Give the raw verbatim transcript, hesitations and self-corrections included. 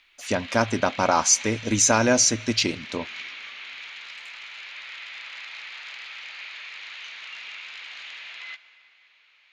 fiancate da paraste, risale al Settecento.